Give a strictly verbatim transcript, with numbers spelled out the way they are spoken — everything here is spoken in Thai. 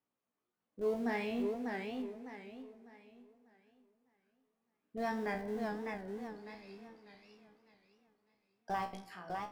รู้ไหมรู้ไหมรู้ไหมเรื่องนั้นเรื่องนั้นเรื่องนั้นกลายเป็นข่าว